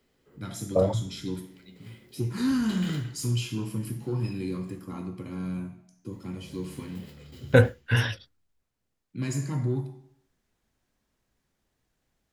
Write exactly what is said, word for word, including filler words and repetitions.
Dá pra você botar um som de xilofone. Você... Ah, som de xilofone, fica correndo ligar o teclado pra tocar no xilofone. Mas acabou.